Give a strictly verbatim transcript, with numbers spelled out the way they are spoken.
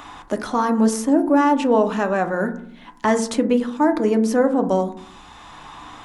The climb was so gradual, however, as to be hardly observable.